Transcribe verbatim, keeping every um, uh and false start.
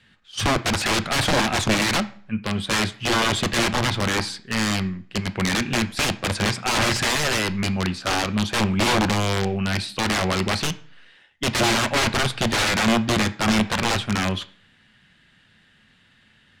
súper a su, a su manera. Entonces yo sí tengo profesores eh, que me ponían sí, parcelas A B C de memorizar, no sé, un libro, una historia o algo así. Y tenía otros que ya eran directamente relacionados